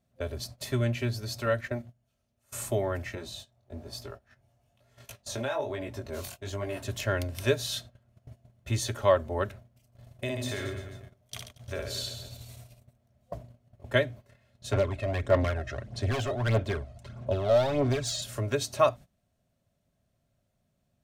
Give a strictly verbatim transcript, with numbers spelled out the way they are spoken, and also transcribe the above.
That is two inches this direction, four inches in this direction. So now what we need to do is we need to turn this piece of cardboard into this. Okay? So that we can make our miter joint. So here's what we're going to do. Along this, from this top